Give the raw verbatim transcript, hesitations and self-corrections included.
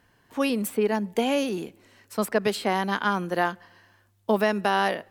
på insidan dig som ska betjäna andra. Och vem bär